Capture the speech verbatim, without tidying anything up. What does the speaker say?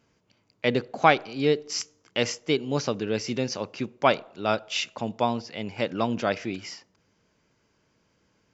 at the quiet estate most of the residents occupied large compounds and had long driveways